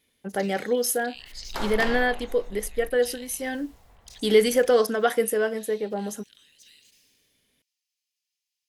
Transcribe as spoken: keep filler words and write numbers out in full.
montaña rusa y de la nada tipo despierta de su visión y les dice a todos, no, bájense, bájense que vamos a...